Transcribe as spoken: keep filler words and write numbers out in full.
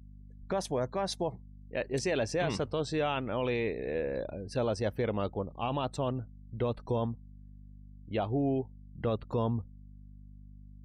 kasvo ja kasvo. Ja, ja siellä seassa hmm. tosiaan oli sellaisia firmoja kuin Amazon piste com, Yahoo piste com,